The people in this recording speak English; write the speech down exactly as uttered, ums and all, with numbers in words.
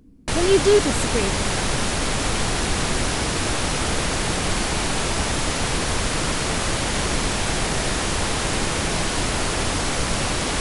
When you do disagree,